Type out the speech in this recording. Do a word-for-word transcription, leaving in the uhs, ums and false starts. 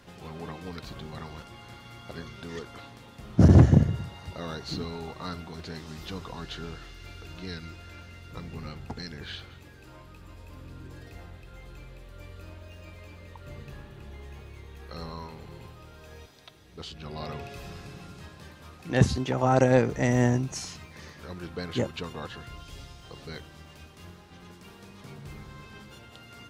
well, what I wanted to do. I don't want, I didn't do it. Alright, so I'm going to actually Junk Archer again. I'm going to banish. Um, that's a gelato. That's a gelato, and I'm just banishing yep. with Junk Archer effect.